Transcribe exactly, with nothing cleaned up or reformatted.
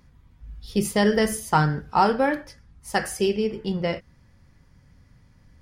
His eldest son, Albert, succeeded in the